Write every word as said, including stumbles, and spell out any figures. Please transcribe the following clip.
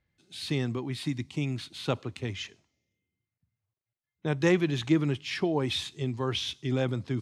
sin, but we see the king's supplication. Now, David is given a choice in verse eleven through